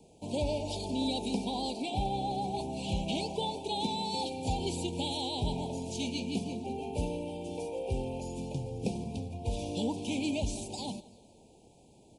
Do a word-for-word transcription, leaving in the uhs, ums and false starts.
Ter minha vitória, encontrar felicidade. O que está